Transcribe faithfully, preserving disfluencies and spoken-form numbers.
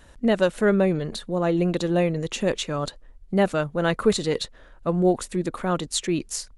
Never for a moment while I lingered alone in the churchyard, never when I quitted it and walked through the crowded streets.